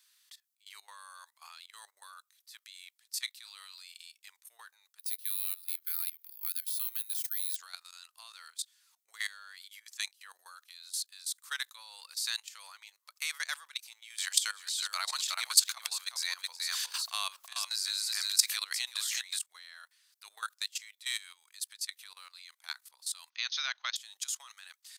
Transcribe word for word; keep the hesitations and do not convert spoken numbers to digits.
your uh, your work to be particularly important, particularly valuable? Are there some industries rather than others where you think your work is, is critical, essential? I mean, everybody can use your services, but I want you to give us a couple of examples of businesses and particular industries where the work that you do is particularly impactful. So answer that question in just one minute.